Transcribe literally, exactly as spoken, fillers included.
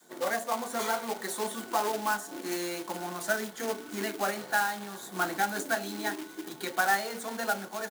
Ahora vamos a hablar lo que son sus palomas, que como nos ha dicho, tiene cuarenta años manejando esta línea y que para él son de las mejores